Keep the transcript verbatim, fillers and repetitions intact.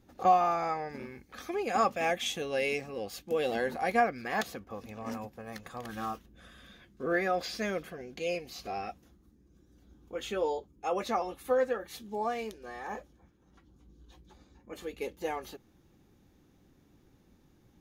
Um, coming up, actually, a little spoilers, I got a massive Pokemon opening coming up real soon from GameStop, which you'll, uh, which I'll further explain that once we get down to